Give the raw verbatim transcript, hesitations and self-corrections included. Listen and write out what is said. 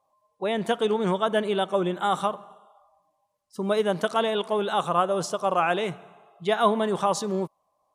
وينتقل منه غدا إلى قول آخر، ثم إذا انتقل إلى القول الآخر هذا واستقر عليه جاءه من يخاصمه